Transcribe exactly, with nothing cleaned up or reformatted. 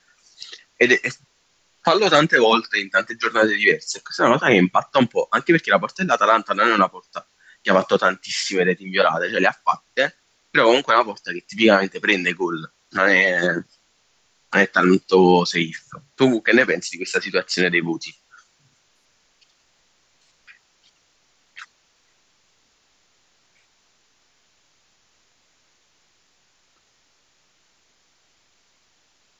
ed è, fallo tante volte in tante giornate diverse. Questa è una cosa che impatta un po', anche perché la porta dell'Atalanta non è una porta che ha fatto tantissime reti inviolate, cioè le ha fatte, però comunque è una porta che tipicamente prende gol, non è, non è tanto safe. Tu che ne pensi di questa situazione dei voti?